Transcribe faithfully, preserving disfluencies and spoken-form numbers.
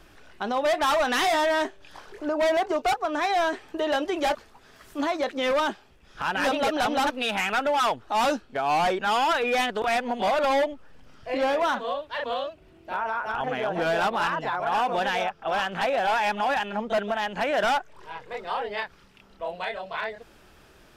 Anh đâu biết đâu, hồi nãy đi quay clip YouTube anh thấy đi lượm chiến dịch, anh thấy dịch nhiều á. Hồi nãy chiến dịch lượm lượm nghi hàng lắm đúng không? Ừ. Rồi nó y gan tụi em hôm bữa luôn. Ghê quá. Ai mượn? Đó, đó, đó, ông này ông ghê lắm anh. Đó bữa nay bữa anh thấy rồi đó, em nói anh không tin, bữa nay anh thấy rồi đó. À, mấy nhỏ này nha. Đồn bậy đồn bại.